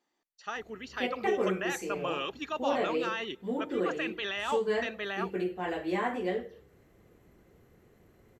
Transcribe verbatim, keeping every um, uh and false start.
ใช่คุณวิชัยต้องดูคนแรกเสมอพี่ก็บอกแล้วไงแล้วพี่ก็เซ็นไปแล้วเซ็นไปแล้วஇப்படி பல வியாதிகள்